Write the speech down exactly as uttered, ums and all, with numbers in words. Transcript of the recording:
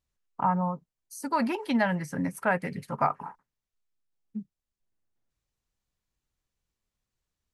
あの、すごい元気になるんですよね、疲れてる時とか。